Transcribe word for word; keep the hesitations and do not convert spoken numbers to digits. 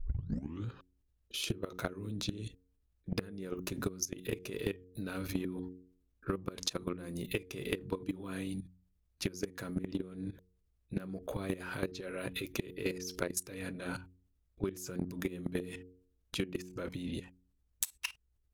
Sheebah Karungi, Daniel Kigozi aka Navio, Robert Chagulanyi aka Bobi Wine, Jose Chameleone, Namukwaya Hajara aka Spice Diana, Wilson Bugembe, Judith Babirye.